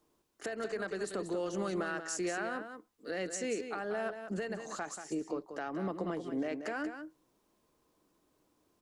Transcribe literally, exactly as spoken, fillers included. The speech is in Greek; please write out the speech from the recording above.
Φέρνω και ένα παιδί στον κόσμο, είμαι άξια, έτσι, αλλά δεν έχω χάσει τη θηλυκότητά μου, είμαι ακόμα γυναίκα.